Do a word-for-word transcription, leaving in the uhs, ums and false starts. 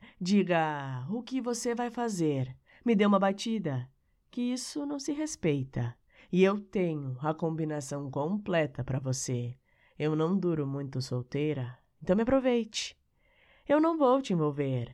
Diga, o que você vai fazer? Me dê uma batida. Que isso não se respeita. E eu tenho a combinação completa para você. Eu não duro muito solteira, então me aproveite. Eu não vou te envolver.